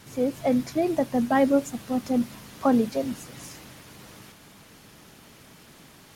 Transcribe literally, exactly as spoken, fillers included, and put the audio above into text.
and claimed that the Bible supported polygenesis.